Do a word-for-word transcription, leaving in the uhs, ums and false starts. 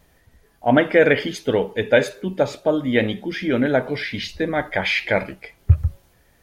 Hamaika erregistro eta ez dut aspaldian ikusi honelako sistema kaxkarrik.